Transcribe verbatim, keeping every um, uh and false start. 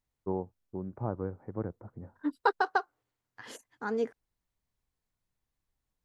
또 논파 해버- 해버렸다 그냥. 아니